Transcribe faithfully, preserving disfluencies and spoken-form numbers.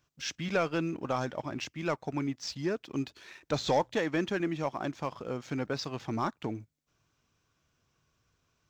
Spielerin oder halt auch ein Spieler kommuniziert und das sorgt ja eventuell nämlich auch einfach äh, für eine bessere Vermarktung.